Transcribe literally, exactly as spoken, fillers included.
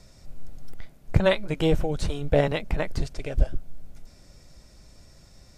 Connect the Gear fourteen bayonet connectors together.